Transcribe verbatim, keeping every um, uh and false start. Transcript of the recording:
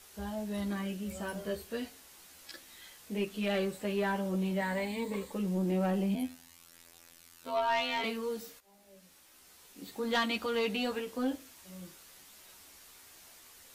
बहन आएगी सात दस पे। देखिए आयुष तैयार होने जा रहे हैं, बिल्कुल होने वाले हैं। तो आए आयुष, स्कूल जाने को रेडी हो बिल्कुल?